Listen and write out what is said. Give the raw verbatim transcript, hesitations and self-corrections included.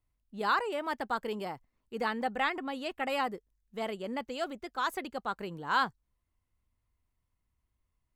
யார ஏமாத்த பாக்குறீங்க? இது அந்த பிராண்ட் மையே கிடையாது. வேற என்னத்தையோ வித்து காசடிக்க பாக்குறீங்களா?